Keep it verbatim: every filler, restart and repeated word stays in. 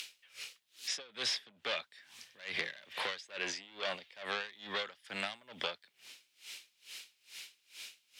So this book right here, of course, that is you on the cover. You wrote a phenomenal book.